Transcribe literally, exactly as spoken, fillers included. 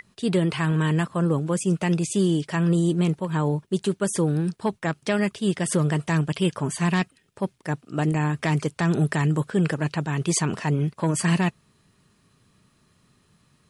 ที่เดินทางมานครหลวงวอชิงตันดีซีครั้งนี้แม่นพวกเฮามีจุดประสงค์พบกับเจ้าหน้าที่กระทรวงการต่างประเทศของสหรัฐพบกับบรรดาการจัดตั้งองค์การบ่ขึ้นกับรัฐบาลที่สำคัญของสหรัฐ